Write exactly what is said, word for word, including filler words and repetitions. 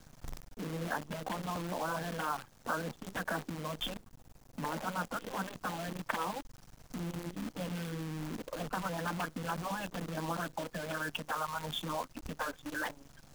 ayer cuando vio horas de la tardecita, casi noche, Balsa Natalia estaba delicado y el, esta mañana a partir de las nueve tendríamos reporte de ver qué tal amaneció y qué tal sigue la niña.